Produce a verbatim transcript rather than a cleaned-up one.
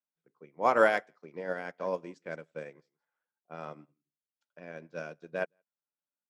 the Clean Water Act, the Clean Air Act, all of these kind of things. Um, and uh, did that